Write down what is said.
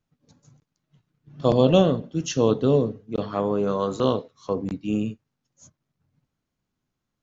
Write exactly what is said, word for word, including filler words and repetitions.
تا حالا تو چادر یا هوای آزاد خوابیدی؟